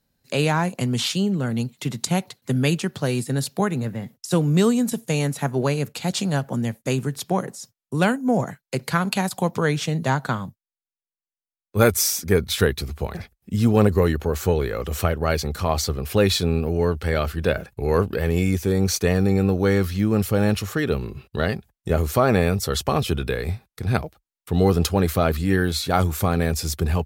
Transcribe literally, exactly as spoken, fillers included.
A I and machine learning to detect the major plays in a sporting event, so millions of fans have a way of catching up on their favorite sports. Learn more at Comcast Corporation dot com. Let's get straight to the point. You want to grow your portfolio to fight rising costs of inflation or pay off your debt, or anything standing in the way of you and financial freedom, right? Yahoo Finance, our sponsor today, can help. For more than twenty-five years, Yahoo Finance has been helping